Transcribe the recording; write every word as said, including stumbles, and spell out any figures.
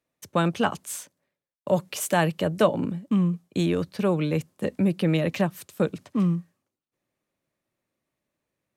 på en plats och stärka dem mm. är otroligt mycket mer kraftfullt. Mm.